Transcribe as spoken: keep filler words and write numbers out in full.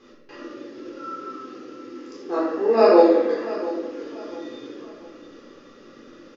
акула робот